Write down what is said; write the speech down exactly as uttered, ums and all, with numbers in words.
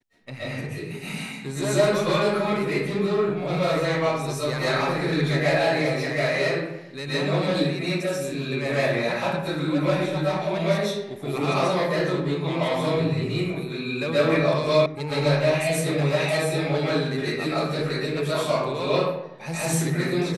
بالظبط، بقول لك هم الفرقتين دول هم زي بعض بالظبط يعني. اعتقد اللي بيشجع الاهلي هيشجع اياب، لان هم الاثنين نفس الدماغ يعني. حتى في الوحش بتاعهم وحش، وفي العظمه بتاعتهم بيكونوا عظام الاثنين. وفي دوري الابطال ان ده حاسم وده حاسم، هم الاثنين اكتر فرقتين بترفع بطولات. حاسس الفرقتين